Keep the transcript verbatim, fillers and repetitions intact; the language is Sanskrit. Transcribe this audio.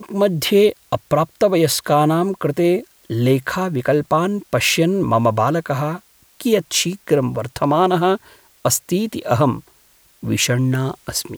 ब्याङ्क् मध्ये अप्राप्तवयस्कानां कृते लेखाविकल्पान् पश्यन् मम बालकः कियत् शीघ्रं वर्धमानः अस्तीति अहं विषण्णा अस्मि।